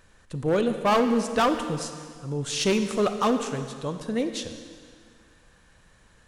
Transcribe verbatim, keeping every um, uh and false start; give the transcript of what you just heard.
To boil a fowl is doubtless a most shameful outrage done to nature.